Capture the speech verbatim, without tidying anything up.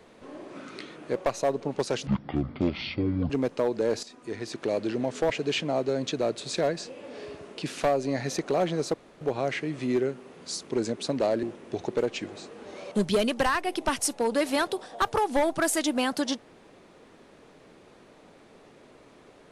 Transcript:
É passado por um processo de metal desce e é reciclado de uma forma destinada a entidades sociais que fazem a reciclagem dessa borracha e vira, por exemplo, sandália por cooperativas. Nubiane Braga, que participou do evento, aprovou o procedimento de